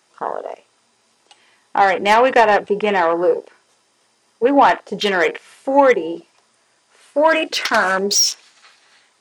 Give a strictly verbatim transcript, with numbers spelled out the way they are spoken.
holiday. All right, now we've got to begin our loop. We want to generate forty, forty terms